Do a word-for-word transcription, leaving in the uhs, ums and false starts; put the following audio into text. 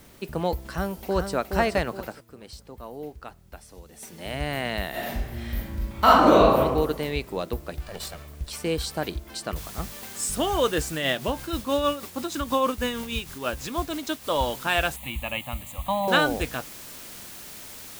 ピックも観光地は海外の方含め人が多かったそうですね。あこのゴールデンウィークはどっか行ったりしたの？帰省したりしたのかな？そうですね、僕ゴー今年のゴールデンウィークは地元にちょっと帰らせていただいたんですよ。なんでか